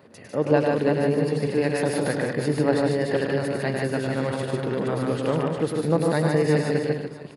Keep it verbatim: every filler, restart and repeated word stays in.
Od lat organizujemy coś takiego jak salsoteka, gdzie właśnie te tańce za znajomości kultury u nas goszczą. Po prostu noc tańca jest